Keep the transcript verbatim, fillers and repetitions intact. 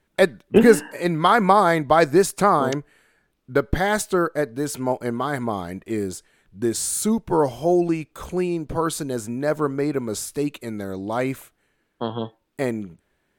And because in my mind, by this time, the pastor at this moment, in my mind, is this super holy, clean person has never made a mistake in their life. Uh-huh. And